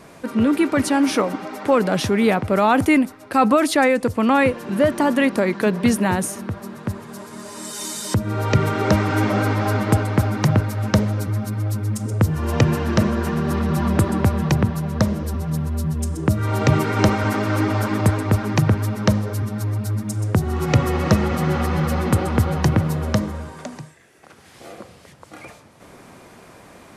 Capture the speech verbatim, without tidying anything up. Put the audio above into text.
Nuk i pëlqen shumë, por dashuria për artin ka bërë që ajo të punoj dhe ta drejtoj këtë biznes.